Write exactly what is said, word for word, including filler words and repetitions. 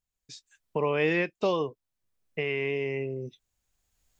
Probé de todo. Eh,